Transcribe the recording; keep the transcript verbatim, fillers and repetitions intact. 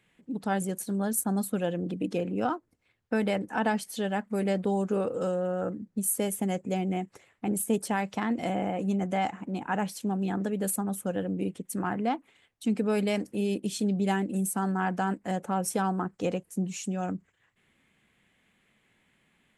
bu tarz yatırımları sana sorarım gibi geliyor. Böyle araştırarak böyle doğru e, hisse senetlerini hani seçerken e, yine de hani araştırmamın yanında bir de sana sorarım büyük ihtimalle. Çünkü böyle e, işini bilen insanlardan e, tavsiye almak gerektiğini düşünüyorum.